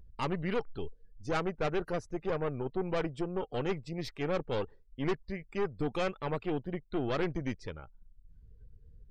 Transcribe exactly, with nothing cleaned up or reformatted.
আমি বিরক্ত যে আমি তাদের কাছ থেকে আমার নতুন বাড়ির জন্য অনেক জিনিস কেনার পর ইলেকট্রিকের দোকান আমাকে অতিরিক্ত ওয়ারেন্টি দিচ্ছে না।